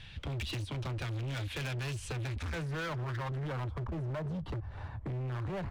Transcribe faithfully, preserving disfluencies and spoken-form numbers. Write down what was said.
Pompiers sont intervenus à Fès-la-Besse vers treize heures aujourd'hui à l'entreprise Madic. Une réaction